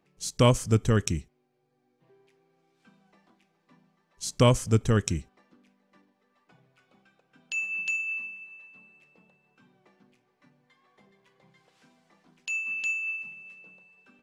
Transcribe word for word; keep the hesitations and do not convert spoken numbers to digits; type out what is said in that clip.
Stuff the turkey. Stuff the turkey.